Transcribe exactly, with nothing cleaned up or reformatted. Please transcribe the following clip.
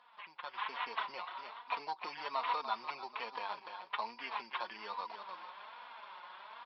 킹카드 실시했으며 중국도 이에 맞서 남중국해에 대한 경기 순찰을 이어가고 있습니다.